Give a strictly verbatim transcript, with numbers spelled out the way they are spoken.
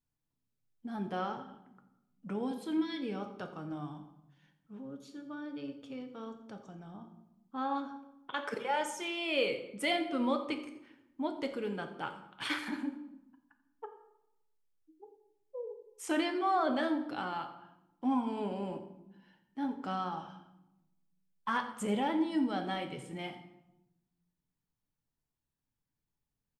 なんだ、ローズマリーあったかな。ローズマリー系があったかな。あーあ、悔しい。全部持ってき、持ってくるんだった。それもなんか、うんうんうん。なんか、あ、ゼラニウムはないですね。